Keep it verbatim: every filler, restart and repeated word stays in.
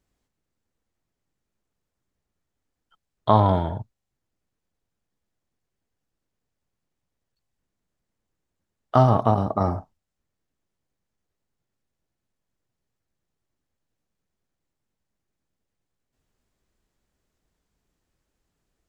哦，啊啊啊，